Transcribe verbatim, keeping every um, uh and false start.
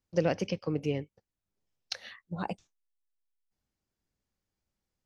دلوقتي ككوميديان. ما هو